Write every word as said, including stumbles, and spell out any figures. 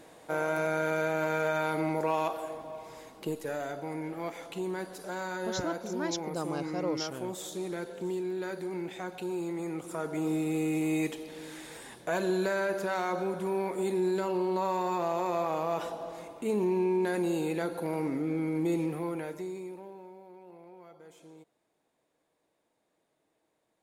Пошла, ты знаешь, куда, моя хорошая? ألا تعبدوا إلا الله إنني لكم منه نذير